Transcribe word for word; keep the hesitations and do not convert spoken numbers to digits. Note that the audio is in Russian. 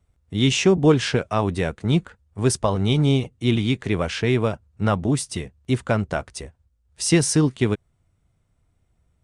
Еще больше аудиокниг в исполнении Ильи Кривошеева на Бусти и ВКонтакте. Все ссылки в